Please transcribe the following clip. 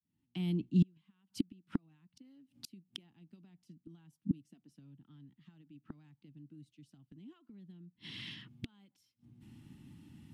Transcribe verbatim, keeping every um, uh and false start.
And you have to be proactive to get, I go back to last week's episode on how to be proactive and boost yourself in the algorithm. But